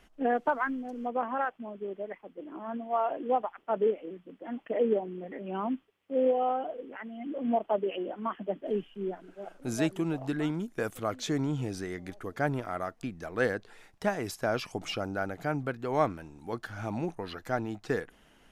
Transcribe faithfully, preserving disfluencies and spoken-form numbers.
طبعا المظاهرات موجودة لحد الآن والوضع طبيعي جدا كأي يوم من الأيام، ويعني الأمور طبيعية ما حدث أي شيء يعني. زيتون الدليمي لفراكسيوني هێزەیە گرتوەکانی عراقی دەڵێت تا ئێستاش خۆپیشاندانەکان بەردەوامن وەک هەموو ڕۆژەکانی تر.